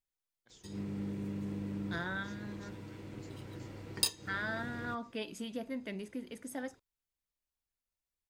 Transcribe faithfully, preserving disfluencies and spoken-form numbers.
Ah, ah, ok. Sí, ya te entendí. Es que, es que sabes